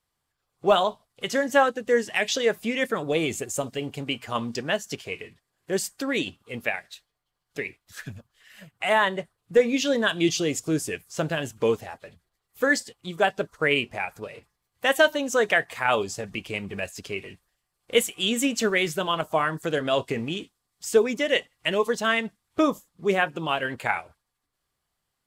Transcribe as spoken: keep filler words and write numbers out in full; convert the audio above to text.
Well, it turns out that there's actually a few different ways that something can become domesticated. There's three, in fact. Three. And they're usually not mutually exclusive. Sometimes both happen. First, you've got the prey pathway. That's how things like our cows have become domesticated. It's easy to raise them on a farm for their milk and meat, so we did it. And over time, poof, we have the modern cow.